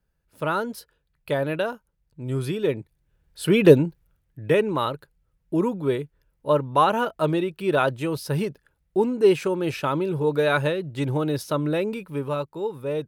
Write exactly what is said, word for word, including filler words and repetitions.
France, Canada, New Zealand, Sweden, Denmark, Uruguay और बारह अमेरिकी राज्यों सहित उन देशों में शामिल हो गया है जिन्होंने समलैंगिक विवाह को वैध